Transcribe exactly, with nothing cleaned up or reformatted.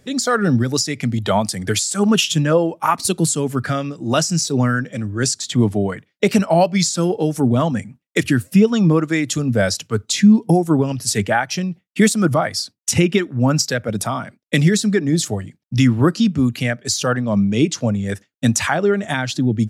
Getting started in real estate can be daunting. There's so much to know, obstacles to overcome, lessons to learn, and risks to avoid. It can all be so overwhelming. If you're feeling motivated to invest but too overwhelmed to take action, here's some advice. Take it one step at a time. And here's some good news for you. The Rookie Bootcamp is starting on May twentieth, and Tyler and Ashley will be